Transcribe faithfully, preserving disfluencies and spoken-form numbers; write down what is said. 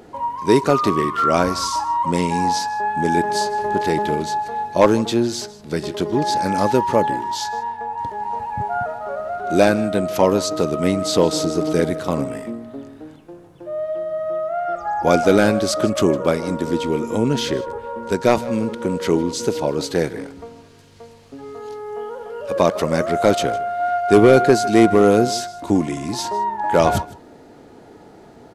They cultivate rice, maize, millets, potatoes, oranges, vegetables and other produce. Land and forest are the main sources of their economy. While the land is controlled by individual ownership, the government controls the forest area. Apart from agriculture, they work as laborers, coolies, craft